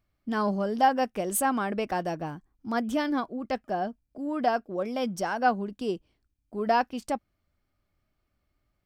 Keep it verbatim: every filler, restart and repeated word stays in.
ನಾವ್ ಹೊಲ್ದಾಗ ಕೆಲ್ಸಾ ಮಾಡ್ಬೇಕಾದಾಗ ಮಧ್ಯಾನ್ಹ ಊಟಕ್ಕ ಕೂಡಾಕ್ ಒಳ್ಳೆ ಜಾಗಾ ಹುಡ್ಕಿ ಕುಡಾಕಿಷ್ಟ.